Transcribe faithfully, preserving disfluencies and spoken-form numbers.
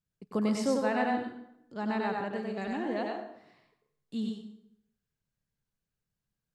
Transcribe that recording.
con eso gana, gana la plata que gana, ¿ya? Y